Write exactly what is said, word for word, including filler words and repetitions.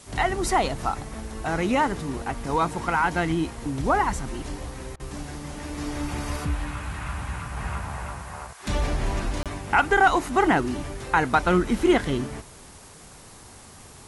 المسايفة، رياضة التوافق العضلي والعصبي. عبد الرؤوف برناوي، البطل الإفريقي.